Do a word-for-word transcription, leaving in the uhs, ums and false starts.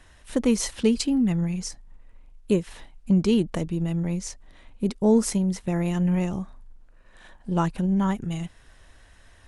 For these fleeting memories, if indeed they be memories, it all seems very unreal, like a nightmare.